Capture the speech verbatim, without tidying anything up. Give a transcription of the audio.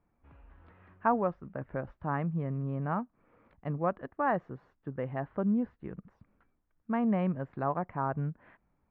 How was it their first time here in Jena? And what advices do they have for new students? My name is Laura Kaden.